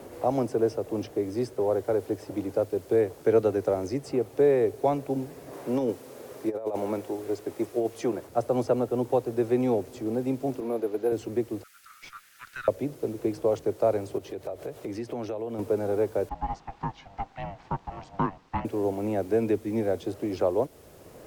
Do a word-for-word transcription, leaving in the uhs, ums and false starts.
Am înțeles atunci că există oarecare flexibilitate pe perioada de tranziție, pe quantum nu era la momentul respectiv o opțiune. Asta nu înseamnă că nu poate deveni o opțiune. Din punctul meu de vedere, subiectul trebuie tranșat foarte rapid, pentru că există o așteptare în societate. Există un jalon în P N R R care trebuie respectat și depind foarte mult pentru România de îndeplinirea acestui jalon.